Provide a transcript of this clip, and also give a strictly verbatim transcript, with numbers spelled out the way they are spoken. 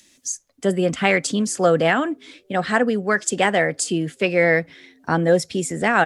does the entire team slow down? You know, how do we work together to figure um, those pieces out?